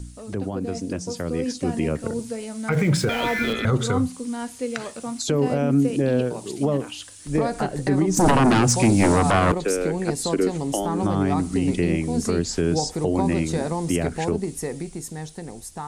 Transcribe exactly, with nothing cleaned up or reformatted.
the one doesn't necessarily exclude the other. I think so. I hope so. So, um, uh, well, the, uh, the reason I'm asking you about uh, sort of online reading versus owning the actual